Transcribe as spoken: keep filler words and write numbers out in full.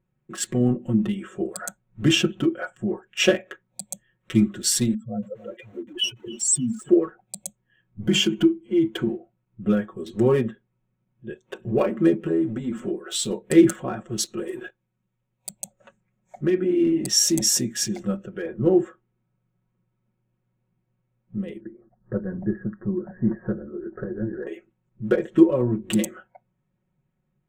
pawn on d four. Bishop to f four, check. King to c five, attacking the bishop in c four. Bishop to e two. Black was worried that white may play b four, so a five was played. Maybe c six is not a bad move. Maybe. But then bishop to c seven will be played anyway. Back to our game.